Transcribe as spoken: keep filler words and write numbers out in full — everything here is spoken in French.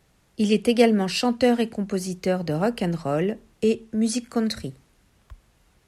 Il est également chanteur et compositeur de rock 'n' roll et musique country.